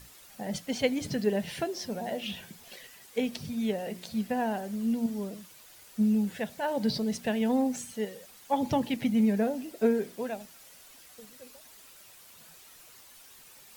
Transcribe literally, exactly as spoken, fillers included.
euh, spécialiste de la faune sauvage et qui, euh, qui va nous, euh, nous faire part de son expérience euh, en tant qu'épidémiologue. Euh, oh là.